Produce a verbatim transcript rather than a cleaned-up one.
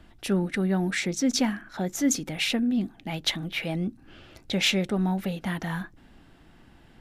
主就用十字架和自己的生命来成全，这是多么伟大的